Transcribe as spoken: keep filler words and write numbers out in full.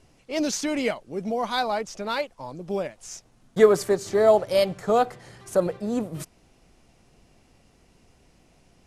In the studio with more highlights tonight on The Blitz. It was Fitzgerald and Cook. Some Eve